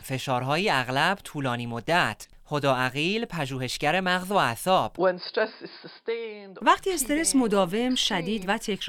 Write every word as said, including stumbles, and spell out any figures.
فشارهای اغلب طولانی مدت. هدا عقیل، پژوهشگر مغز و اعصاب. وقتی استرس مداوم، شدید و تکراری